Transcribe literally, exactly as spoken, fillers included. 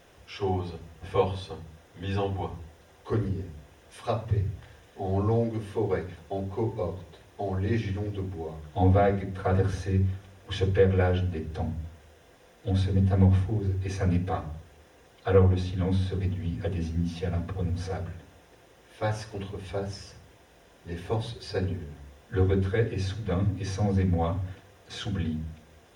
Chose, force, mise en bois. Cogner, frapper, en longue forêt, en cohorte, en légion de bois. En vague traversée où se perd l'âge des temps. On se métamorphose et ça n'est pas. Alors le silence se réduit à des initiales imprononçables. Face contre face, les forces s'annulent. Le retrait est soudain et sans émoi, s'oublie.